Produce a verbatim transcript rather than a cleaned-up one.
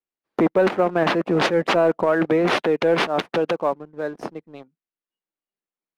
People from Massachusetts are called Bay Staters after the Commonwealth's nickname.